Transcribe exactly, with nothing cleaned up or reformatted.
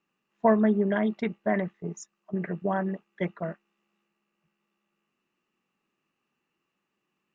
form a united benefice under one vicar.